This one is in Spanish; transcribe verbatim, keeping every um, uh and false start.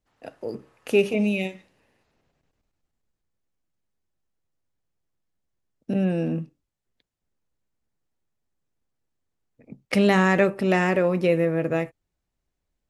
Oh, qué genial. Mm, claro, claro, oye, de verdad.